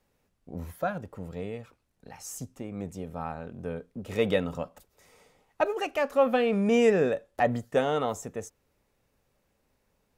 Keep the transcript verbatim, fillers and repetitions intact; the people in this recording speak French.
vous faire découvrir la cité médiévale de Gregenroth. À peu près quatre-vingt mille habitants dans cette espèce